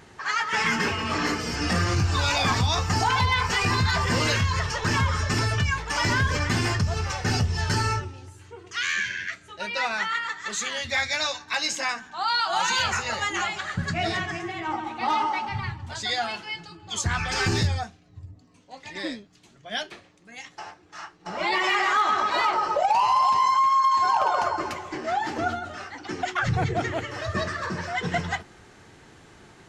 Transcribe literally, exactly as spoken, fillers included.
Ito ha, gusto nyo yung gagalaw, alis ha? Oo! Sige, sige. Teka lang, teka lang. Sige ha, usapan natin ha. Sige, ano ba yan? Ano ba yan?